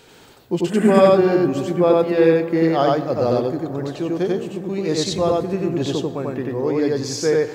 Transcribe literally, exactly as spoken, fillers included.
उसके बाद दूसरी बात यह है कि आज अदालत के कमेटी जो थे उसमें कोई ऐसी बात थी जो डिसअपॉइंटिंग हो या जिससे